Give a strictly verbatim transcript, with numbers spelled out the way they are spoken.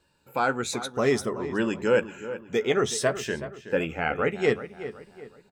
five or six plays that were really good. The interception that he had, right? He had